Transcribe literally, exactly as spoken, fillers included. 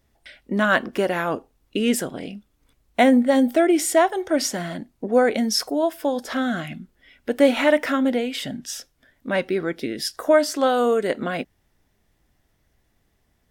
not get out easily. And then thirty-seven percent were in school full-time, but they had accommodations. It might be reduced course load, it might